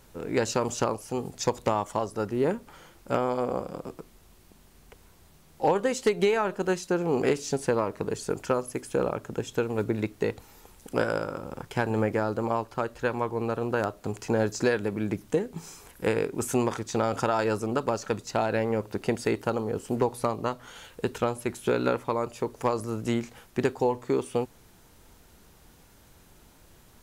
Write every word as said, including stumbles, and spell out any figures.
yaşam şansın çok daha fazla diye. Ee, orada işte gay arkadaşlarım, eşcinsel arkadaşlarım, transseksüel arkadaşlarımla birlikte e, kendime geldim. altı ay tren vagonlarında yattım tinercilerle birlikte. E, ısınmak için Ankara ayazında başka bir çaren yoktu. Kimseyi tanımıyorsun. doksanda e, transseksüeller falan çok fazla değil. Bir de korkuyorsun.